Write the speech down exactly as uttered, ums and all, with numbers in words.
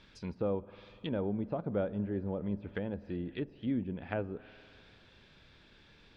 And so, you know, when we talk about injuries and what it means for fantasy, it's huge, and it has